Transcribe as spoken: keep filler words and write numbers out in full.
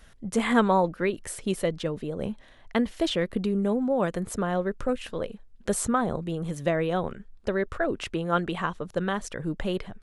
"Damn all Greeks," he said jovially, and Fisher could do no more than smile reproachfully, the smile being his very own, the reproach being on behalf of the master who paid him.